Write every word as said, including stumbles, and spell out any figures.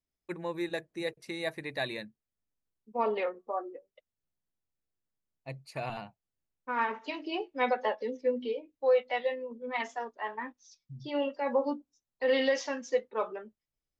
Movie लगती है अच्छी या फिर इटालियन? बॉलीवुड बॉलीवुड। अच्छा। हाँ, क्योंकि मैं बताती हूँ, क्योंकि वो इटालियन मूवी में ऐसा होता है ना कि उनका बहुत रिलेशनशिप प्रॉब्लम,